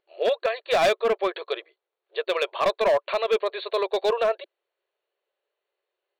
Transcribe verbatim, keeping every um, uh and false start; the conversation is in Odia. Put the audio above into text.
ମୁଁ କାହିଁକି ଆୟକର ପୈଠ କରିବି ଯେତେବେଳେ ଭାରତର ଅଠାନବେ ପ୍ରତିଶତ ଲୋକ କରୁନାହାନ୍ତି?